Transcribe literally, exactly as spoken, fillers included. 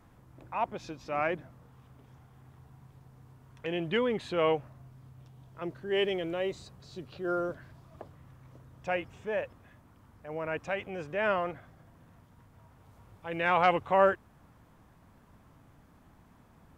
opposite side. And in doing so, I'm creating a nice, secure, tight fit. And when I tighten this down, I now have a cart